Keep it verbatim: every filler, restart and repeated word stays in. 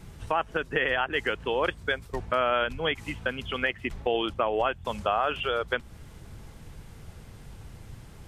față de alegători, pentru că nu există niciun exit poll sau alt sondaj pentru